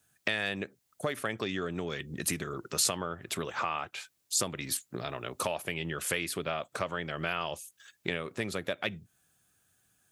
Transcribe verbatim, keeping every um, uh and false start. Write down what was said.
And quite frankly, you're annoyed. It's either the summer, it's really hot, somebody's, I don't know, coughing in your face without covering their mouth, you know, things like that. I